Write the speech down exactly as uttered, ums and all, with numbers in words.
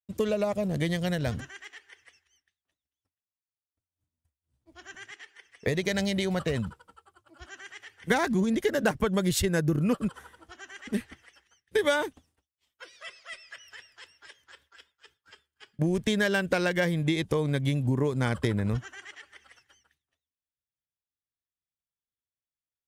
tulala ka na, ganyan ka na lang. Pwede ka nang hindi umattend. Gago, hindi ka na dapat maging senador nun. Diba? Buti na lang talaga hindi ito ang naging guro natin, ano?